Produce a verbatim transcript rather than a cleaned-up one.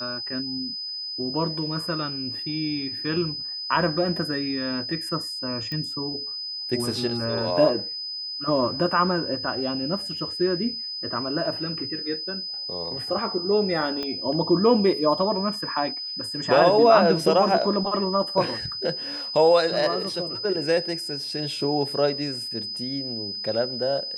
كان. وبرضه مثلا في فيلم، عارف بقى انت زي تكساس شينسو. تكساس وال شيرسو، اه. ده اه ده اتعمل اتع- يعني نفس الشخصية دي اتعمل لها افلام كتير جدا. اه. والصراحة كلهم يعني هم كلهم بي- يعتبروا نفس الحاجة، بس مش ما عارف بيبقى هو عندي فضول برضه كل بصراحة مرة ان انا اتفرج. هو ال- ببقى عايز الشخصيات اتفرج. اللي زي تكساس شين شو وفرايديز تلتاشر والكلام ده